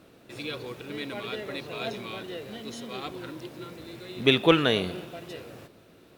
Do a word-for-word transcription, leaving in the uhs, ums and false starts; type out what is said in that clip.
Hotel में नमाज पढ़े पाँच इमाम तो सवाब हरम जितना मिलेगा? बिल्कुल नहीं है।